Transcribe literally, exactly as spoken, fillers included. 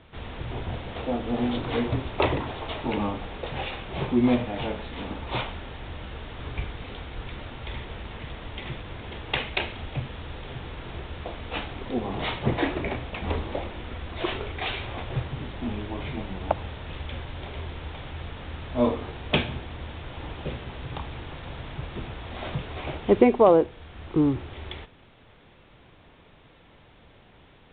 Tuolla on kuin mehdää kaksi. Wow. Oh. I think while it... Mm.